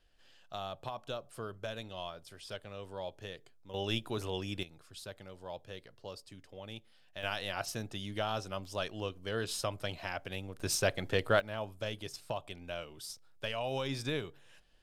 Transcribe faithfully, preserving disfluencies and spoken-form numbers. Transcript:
Uh, popped up for betting odds for second overall pick. Malik was leading for second overall pick at plus two twenty. And I, I sent to you guys, and I was like, look, there is something happening with this second pick right now. Vegas fucking knows. They always do.